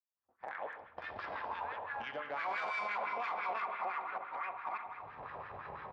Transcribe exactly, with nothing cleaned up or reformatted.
You done got